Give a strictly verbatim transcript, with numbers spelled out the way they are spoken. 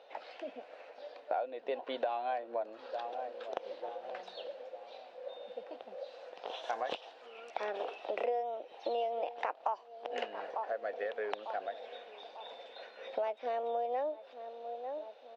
tạo này tiền pi đòn ai mìnhทำไหมทำเรื่องเนียงเนี่ยกลับออกใครมาเจอเรื่องทำไหมมาทำมือนึงทำมือนึง